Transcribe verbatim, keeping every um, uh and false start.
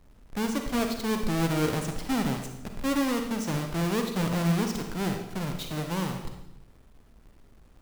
Those attached to a deity as attendants appear to represent the original animistic group from which he evolved.